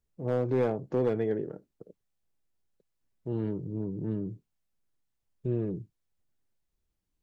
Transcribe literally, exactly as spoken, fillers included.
哦，对啊，都在那个里面。嗯嗯嗯嗯